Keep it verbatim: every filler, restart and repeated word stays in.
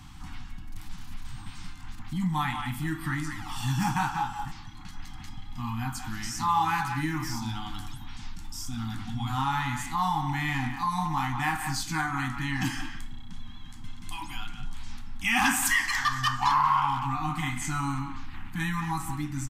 You might, if you're crazy. Oh, that's great. Oh, that's beautiful. Sit on it. Sit on it, boy. Nice. Oh, man. Oh, my. That's the strat right there. Oh, God. Yes! Wow, bro. Okay, so if anyone wants to beat this